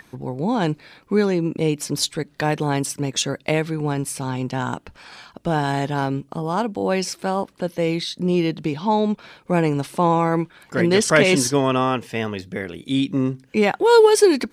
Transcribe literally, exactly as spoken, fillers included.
World War One really made some strict guidelines to make sure everyone signed up. But um, a lot of boys felt that they sh- needed to be home running the farm. Great In this Depression's case, going on. Families barely eating. Yeah. Well, it wasn't a